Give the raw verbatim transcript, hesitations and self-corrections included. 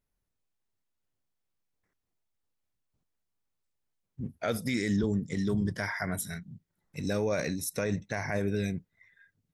قصدي اللون اللون بتاعها مثلا، اللي هو الستايل بتاعها مثلا.